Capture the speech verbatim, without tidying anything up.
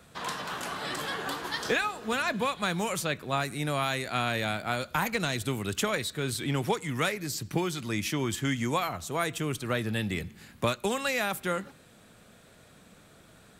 You know, when I bought my motorcycle, I, you know, I, I, uh, I agonized over the choice because, you know, what you ride is supposedly shows who you are. So I chose to ride an Indian, but only after